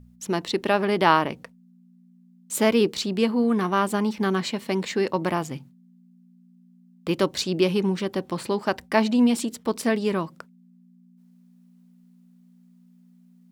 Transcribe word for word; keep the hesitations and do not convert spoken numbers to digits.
jsme připravili dárek. Sérii příběhů navázaných na naše Feng Shui obrazy. Tyto příběhy můžete poslouchat každý měsíc po celý rok.